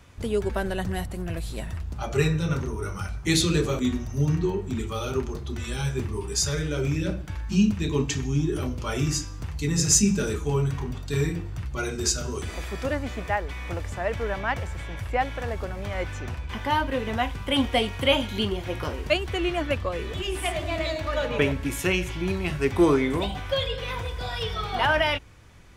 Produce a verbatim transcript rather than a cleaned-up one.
y ocupando las nuevas tecnologías. Aprendan a programar. Eso les va a abrir un mundo y les va a dar oportunidades de progresar en la vida y de contribuir a un país que necesita de jóvenes como ustedes para el desarrollo. El futuro es digital, por lo que saber programar es esencial para la economía de Chile. Acaba de programar treinta y tres líneas de código. veinte líneas de código. quince líneas de código. veintiséis líneas de código. cinco líneas de código. La hora del